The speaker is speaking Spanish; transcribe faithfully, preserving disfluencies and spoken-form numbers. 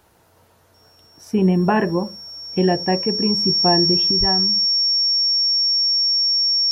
Sin embargo, el ataque principal de Higham